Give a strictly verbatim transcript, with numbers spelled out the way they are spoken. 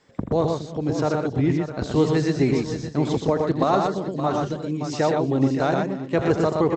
Posso começar a cobrir as suas residências. É um suporte básico, uma ajuda inicial humanitária que é prestado por